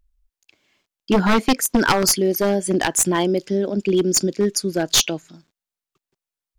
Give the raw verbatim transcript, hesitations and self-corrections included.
Die häufigsten Auslöser sind Arzneimittel und Lebensmittelzusatzstoffe.